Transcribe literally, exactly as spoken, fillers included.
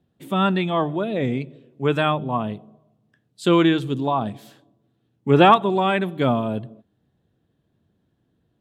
finding our way without light. So it is with life. Without the light of God,